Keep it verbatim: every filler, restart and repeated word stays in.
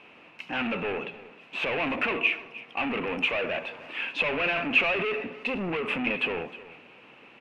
and the board. So I'm a coach. I'm going to go and try that. So I went out and tried it. It didn't work for me at all.